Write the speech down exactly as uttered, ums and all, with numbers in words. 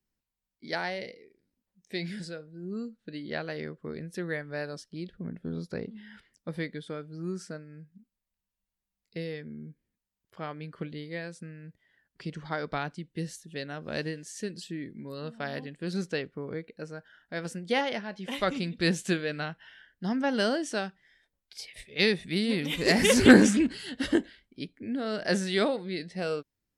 jeg fik jo så at vide, fordi jeg lagde jo på Instagram, hvad der skete på min fødselsdag, mm. og fik jo så at vide sådan, øhm, fra mine kollegaer, sådan, okay, du har jo bare de bedste venner, hvor er det en sindssyg måde at fejre wow. din fødselsdag på, ikke? Altså, og jeg var sådan, ja, jeg har de fucking bedste venner. Nå, men hvad lavede I så? Det vi, altså sådan, ikke noget, altså jo, vi havde